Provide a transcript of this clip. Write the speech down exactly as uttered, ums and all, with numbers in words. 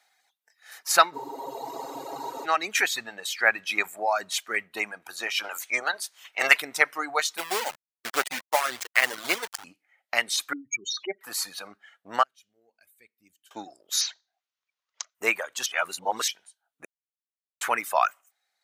Some are not interested in a strategy of widespread demon possession of humans in the contemporary Western world, because he finds anonymity and spiritual skepticism much more effective tools. There you go, just the others, more missions. twenty-five.